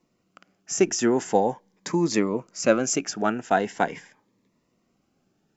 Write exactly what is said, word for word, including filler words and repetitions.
six Zero four two Zero seven six one five five